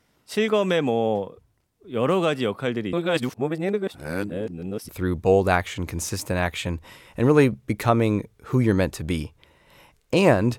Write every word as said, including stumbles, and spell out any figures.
실검에 뭐 여러 가지 역할들이 through bold action, consistent action, and really becoming who you're meant to be. And